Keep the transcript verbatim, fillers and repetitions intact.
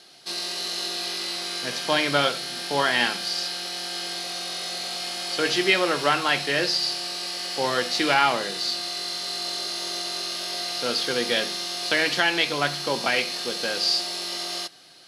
It's pulling about four amps. So it should be able to run like this for two hours. So it's really good. So I'm going to try and make an electrical bike with this.